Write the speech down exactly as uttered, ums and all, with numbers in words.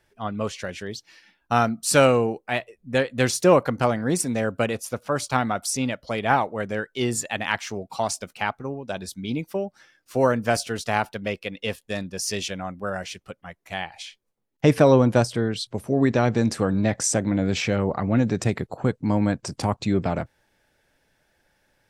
on most treasuries. Um, so I, there, there's still a compelling reason there, but it's the first time I've seen it played out where there is an actual cost of capital that is meaningful for investors to have to make an if-then decision on where I should put my cash. Hey, fellow investors, before we dive into our next segment of the show, I wanted to take a quick moment to talk to you about a